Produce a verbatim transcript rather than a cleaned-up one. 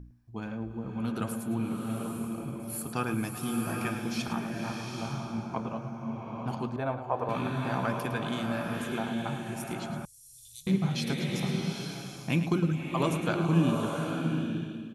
و... و... ونضرب فول آه، الفطار المتين، بعد كده نخش على على المحاضرة، ناخد لنا محاضرة ولا بتاع، وبعد كده إيه ننزل على على البلاي ستيشن. إيه ما هشتغل صح؟ يعني كل خلاص بقى كل